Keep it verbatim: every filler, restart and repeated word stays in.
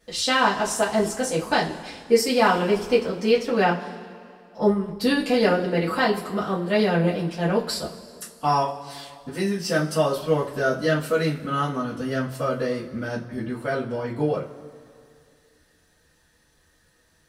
kär, alltså älska sig själv. Det är så jävla viktigt, och det tror jag, om du kan göra det med dig själv kommer andra göra det enklare också. Ja, det finns ett känt talspråk där att jämför dig inte med någon annan utan jämför dig med hur du själv var igår.